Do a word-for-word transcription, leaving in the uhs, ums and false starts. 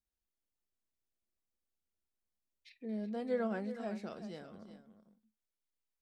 是，但这种还是太少见了。